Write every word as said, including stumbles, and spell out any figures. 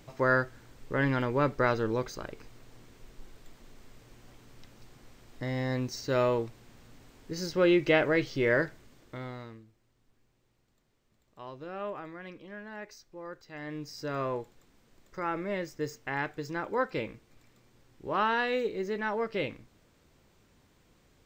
software running on a web browser looks like. And so this is what you get right here. Um, although I'm running Internet Explorer ten, so problem is this app is not working. Why is it not working?